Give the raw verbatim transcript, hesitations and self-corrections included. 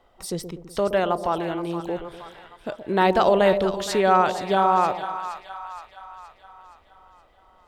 todella paljon niin kuin näitä oletuksia ja